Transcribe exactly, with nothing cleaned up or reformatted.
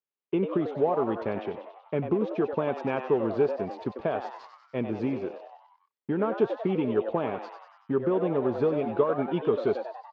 increase water retention, and boost your plant's natural resistance to pests and diseases. You're not just feeding your plants, you're building a resilient garden ecosystem.